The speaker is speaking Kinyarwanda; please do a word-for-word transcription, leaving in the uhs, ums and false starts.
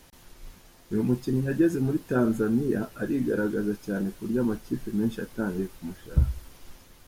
Uyu mukinnyi ageze muri Tanzania arigaragaza cyane ku buryo amakipe menshi yatangiye kumushaka.